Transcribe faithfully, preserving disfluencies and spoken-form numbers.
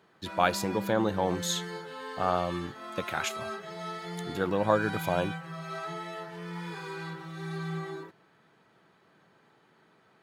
is buy single family homes um, that cash flow. They're a little harder to find.